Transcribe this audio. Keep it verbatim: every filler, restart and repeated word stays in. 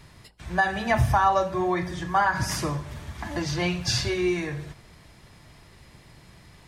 Na minha fala do oito de março, a gente